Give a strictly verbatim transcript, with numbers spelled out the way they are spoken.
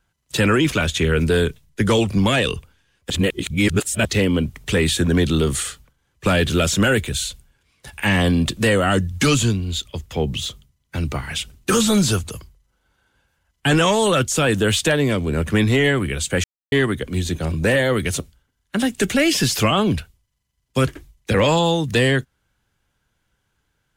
Tenerife last year, and the, the Golden Mile, that's that entertainment place in the middle of Playa de las Americas. And there are dozens of pubs and bars, dozens of them. And all outside, they're standing up, we know, come in here, we got a special here, we got music on there, we got some... And like, the place is thronged, but they're all there